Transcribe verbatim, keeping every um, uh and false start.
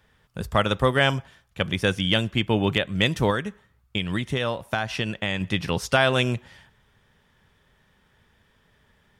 As part of the program, the company says the young people will get mentored in retail, fashion, and digital styling.